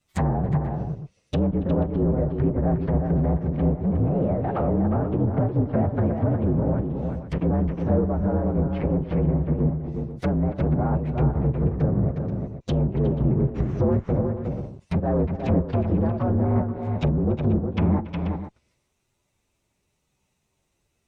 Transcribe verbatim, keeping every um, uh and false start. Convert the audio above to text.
Catching up on that and looking at